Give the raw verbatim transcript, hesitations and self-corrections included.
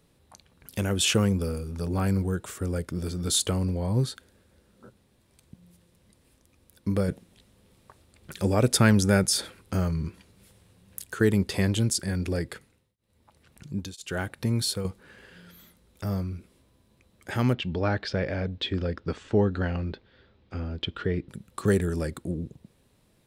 and I was showing the the line work for like the the stone walls. But a lot of times that's um, creating tangents and like distracting. So um, how much blacks I add to like the foreground uh, to create greater like